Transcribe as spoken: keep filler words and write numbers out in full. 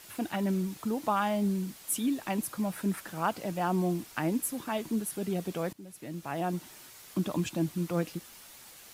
von einem globalen Ziel eins Komma fünf Grad Erwärmung einzuhalten. Das würde ja bedeuten, dass wir in Bayern unter Umständen deutlich